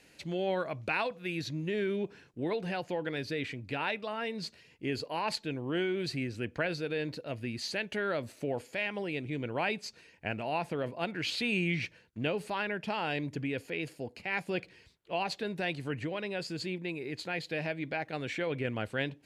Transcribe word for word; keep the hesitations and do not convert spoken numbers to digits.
More about these new World Health Organization guidelines is Austin Ruse. He is the president of the Center of for Family and Human Rights and author of Under Siege, No Finer Time to Be a Faithful Catholic. Austin, thank you for joining us this evening. It's nice to have you back on the show again, my friend.